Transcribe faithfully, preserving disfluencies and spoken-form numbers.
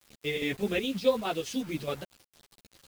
eh, pomeriggio vado subito a